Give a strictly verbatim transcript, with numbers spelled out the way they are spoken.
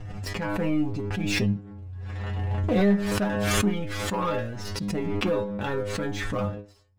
caffeine depletion. Air fat-free fryers to take the guilt out of French fries.